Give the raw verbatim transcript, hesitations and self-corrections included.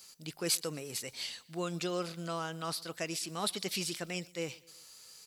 di questo mese. Buongiorno al nostro carissimo ospite, fisicamente